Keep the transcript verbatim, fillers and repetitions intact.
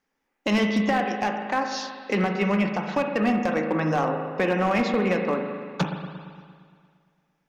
En el Kitab at-Kash el matrimonio está fuertemente recomendado, pero no es obligatorio.